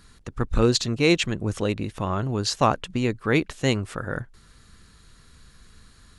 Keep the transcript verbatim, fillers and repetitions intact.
The proposed engagement with Lady Fawn was thought to be a great thing for her.